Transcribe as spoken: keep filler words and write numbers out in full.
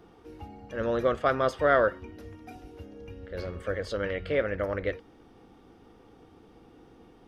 And I'm only going five miles per hour. Because I'm freaking swimming in a cave and I don't want to get